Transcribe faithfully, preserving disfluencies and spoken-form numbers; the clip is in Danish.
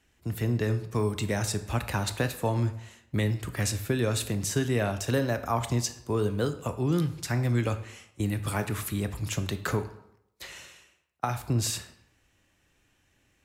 Du kan finde dem på diverse podcast-platforme, men du kan selvfølgelig også finde tidligere Talentlab-afsnit, både med og uden tankemøller, inde på radio fire punktum d k. Aftens